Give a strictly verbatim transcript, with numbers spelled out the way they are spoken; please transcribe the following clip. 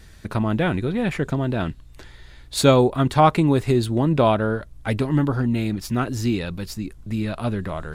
come on down. He goes, yeah, sure, come on down. So I'm talking with his one daughter. I don't remember her name. It's not Zia, but it's the, the uh, other daughter.